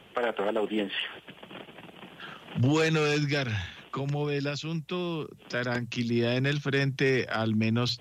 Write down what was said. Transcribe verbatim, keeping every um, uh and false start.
para toda la audiencia. Bueno, Edgar, ¿cómo ve el asunto? Tranquilidad en el frente, al menos